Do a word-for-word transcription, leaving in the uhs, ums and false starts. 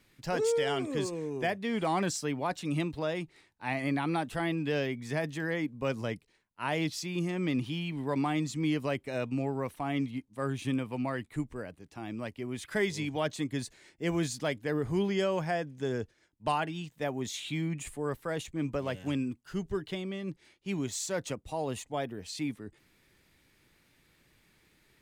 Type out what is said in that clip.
touchdown, because that dude, honestly, watching him play, I, and I'm not trying to exaggerate, but like I see him and he reminds me of like a more refined version of Amari Cooper at the time. Like it was crazy Ooh. watching, because it was like there were, Julio had the body that was huge for a freshman, but like yeah. when Cooper came in, he was such a polished wide receiver.